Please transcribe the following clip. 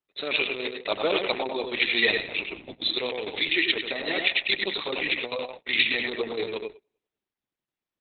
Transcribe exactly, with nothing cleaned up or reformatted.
Chcę, żeby tabelka mogła być wyjęta, żeby mógł wzrokiem widzieć, oceniać i podchodzić do bliźniego, do mojego